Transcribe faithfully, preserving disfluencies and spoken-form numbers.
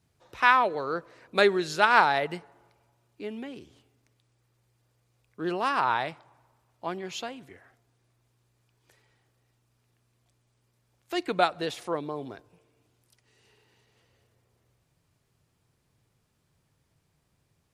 power may reside in me. Rely on your Savior. Think about this for a moment.